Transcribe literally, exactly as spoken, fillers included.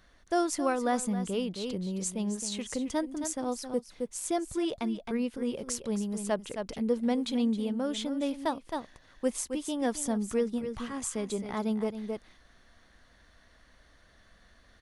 Those who are less engaged in these things should content themselves with simply and briefly explaining a subject and of mentioning the emotion they felt, with speaking of some brilliant passage and adding that